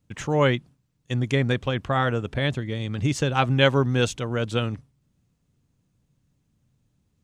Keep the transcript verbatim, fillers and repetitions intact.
Detroit in the game they played prior to the Panther game, and he said, I've never missed a red zone